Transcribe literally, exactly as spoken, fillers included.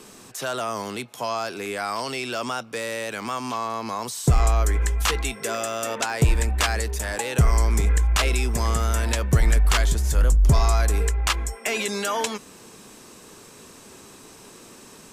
Tell her only partly, I only love my bed and my mom, I'm sorry. Fifty dub, I even got it tatted on me. Eighty-one, they'll bring the crashers to the party. And you know me.